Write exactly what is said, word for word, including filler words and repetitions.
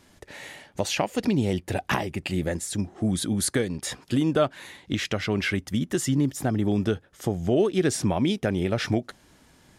Was schaffen meine Eltern eigentlich, wenn sie zum Haus ausgehen? Die Linda ist da schon einen Schritt weiter. Sie nimmt es nämlich Wunder, von wo ihre Mami, Daniela Schmuck,